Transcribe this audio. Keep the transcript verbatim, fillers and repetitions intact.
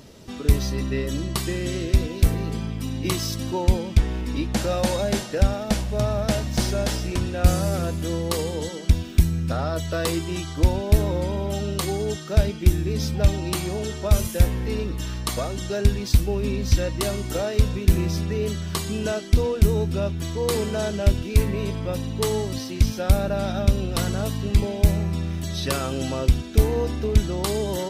Presidente Isko, ikaw ay dapat sa Senado. Tatay Digong, ukay bilis lang iyong pagdating. Pagalis mo'y sadyang kay bilis din. Natulog ako, nanaginip ako, si Sara ang anak mo, siyang magtutulog.